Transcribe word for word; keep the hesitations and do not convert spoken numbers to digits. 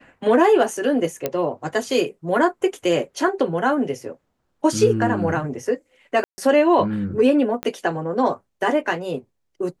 もらいはするんですけど、私、もらってきて、ちゃんともらうんですよ。欲しいからもらうんです。だからそれを家に持ってきたものの、誰かに売っ